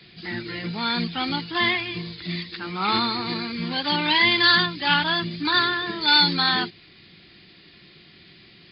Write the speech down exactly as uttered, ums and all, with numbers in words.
Everyone from a place, come on with the rain, I've got a smile on my face.